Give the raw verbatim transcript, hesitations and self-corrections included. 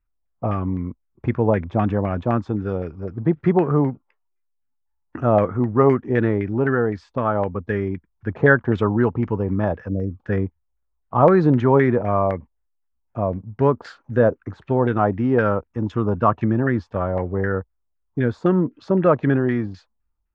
um, people like John Jeremiah Johnson, the the, the people who uh, who wrote in a literary style, but they the characters are real people they met, and they they I always enjoyed uh, uh, books that explored an idea in sort of the documentary style, where you know some some documentaries